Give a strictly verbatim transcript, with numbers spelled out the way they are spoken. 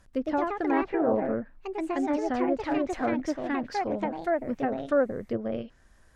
They talked the matter over and decided to return to Frankfurt without further delay.